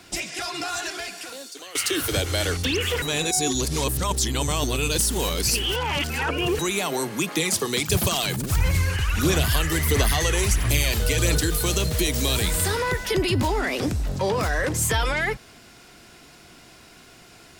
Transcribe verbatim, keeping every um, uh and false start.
Two for that matter. Man, it's in Illinois props, you know, Marlon, and I was. Three hour weekdays from eight to five. Win a hundred for the holidays and get entered for the big money. Summer can be boring, or summer